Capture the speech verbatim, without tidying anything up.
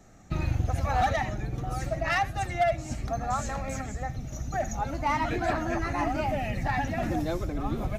Aku dah nak